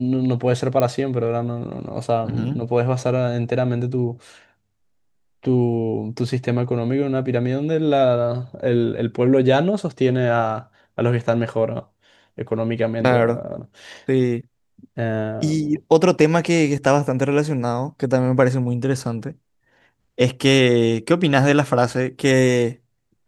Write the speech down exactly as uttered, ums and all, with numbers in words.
no, no puede ser para siempre, ¿verdad? No, no, no, o sea, Ujú. no puedes basar enteramente tu, tu, tu sistema económico en una pirámide donde la, el, el pueblo llano sostiene a, a los que están mejor, ¿no? Económicamente, Claro, ¿verdad? sí. Eh, Y otro tema que, que está bastante relacionado, que también me parece muy interesante, es que, ¿qué opinas de la frase que